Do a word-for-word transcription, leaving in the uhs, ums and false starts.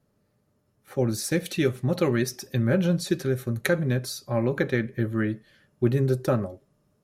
For the safety of motorists, emergency telephone cabinets are located every within the tunnel.